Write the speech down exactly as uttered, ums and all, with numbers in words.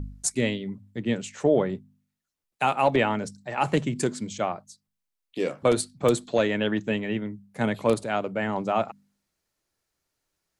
game against Troy, I, I'll be honest, I think he took some shots. Yeah. Post post play and everything, and even kind of close to out of bounds. I